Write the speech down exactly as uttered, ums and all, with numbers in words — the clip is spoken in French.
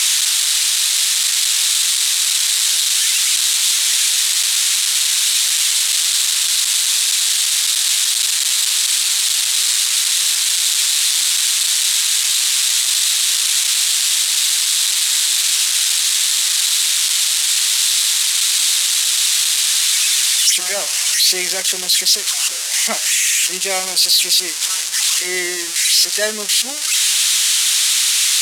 C'est exactement ce que c'est. Littéralement, c'est ce que c'est. Et c'est tellement fou